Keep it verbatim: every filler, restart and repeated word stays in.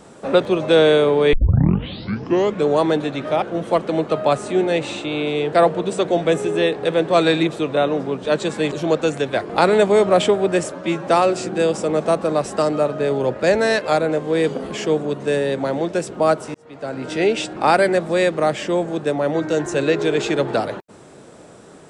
Alături de o echipă de oameni dedicați, cu foarte multă pasiune și care au putut să compenseze eventuale lipsuri de-a lungul acestei jumătăți de veac. Are nevoie Brașovul de spital și de o sănătate la standarde europene, are nevoie Brașovul de mai multe spații spitalicești, are nevoie Brașovul de mai multă înțelegere și răbdare.